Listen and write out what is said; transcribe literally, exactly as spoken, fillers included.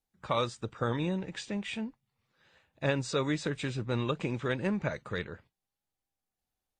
caused the Permian extinction, and so researchers have been looking for an impact crater.